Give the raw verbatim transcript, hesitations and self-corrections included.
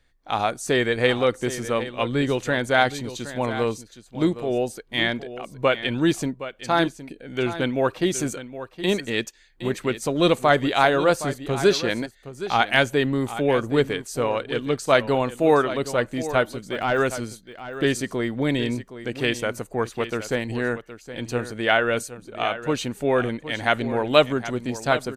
uh, say that, hey, look, this is a, a legal transaction. It's just one of those loopholes. And but in recent times, there's been more cases in it, which would solidify the IRS's position uh, as they move forward with it. So it looks like going forward, it looks like these types of the I R S is basically winning the case. That's of course what they're saying here in terms of the I R S uh, pushing forward and, and having more leverage with these types of